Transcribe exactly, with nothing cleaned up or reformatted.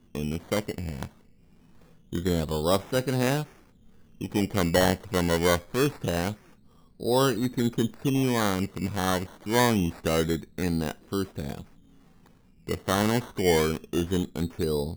in the second half. You can have a rough second half, you can come back from a rough first half, or you can continue on from how strong you started in that first half. The final score isn't until